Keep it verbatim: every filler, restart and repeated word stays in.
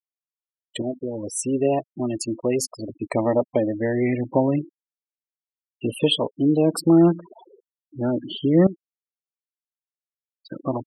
You won't be able to see that when it's in place because it'll be covered up by the variator pulley. The official index mark right here. That little